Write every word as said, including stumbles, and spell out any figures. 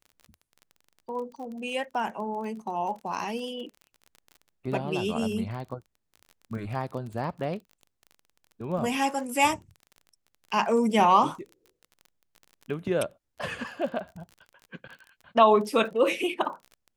Tôi không biết bạn ơi, khó quá ý. Cái Bật đó là mí gọi là mười đi. hai con mười hai con giáp đấy, đúng không? Mười hai con giáp. À ừ nhở. Đúng chưa? Đúng chưa? Đầu chuột đuôi heo.